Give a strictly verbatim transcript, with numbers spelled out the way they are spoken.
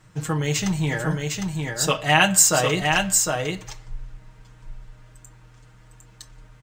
information here, information here. So add site, so add site.